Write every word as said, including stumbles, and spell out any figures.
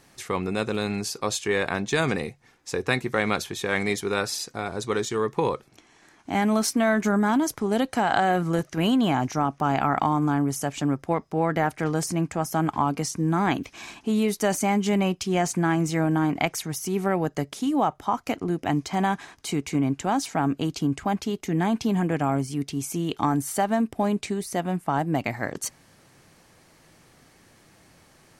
from the Netherlands, Austria and Germany. So thank you very much for sharing these with us, uh, as well as your report. And listener Germanas Politica of Lithuania dropped by our online reception report board after listening to us on August ninth. He used a Sanjin A T S nine oh nine X receiver with the Kiwa pocket loop antenna to tune into us from eighteen twenty to nineteen hundred hours U T C on seven point two seven five megahertz.